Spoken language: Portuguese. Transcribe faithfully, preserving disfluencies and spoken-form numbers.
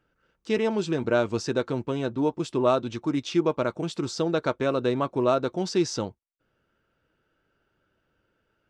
Queremos lembrar você da campanha do Apostolado de Curitiba para a construção da Capela da Imaculada Conceição.